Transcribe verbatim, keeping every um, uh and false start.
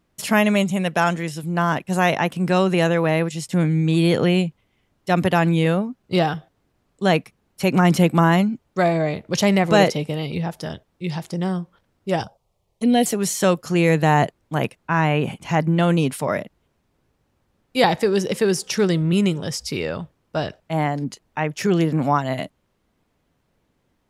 trying to maintain the boundaries of not, because I, I can go the other way, which is to immediately dump it on you. Yeah. Like, take mine, take mine. Right, right. Which I never but, would have taken it. You have to, you have to know. Yeah. Unless it was so clear that like I had no need for it. Yeah. If it was, if it was truly meaningless to you, but. And I truly didn't want it.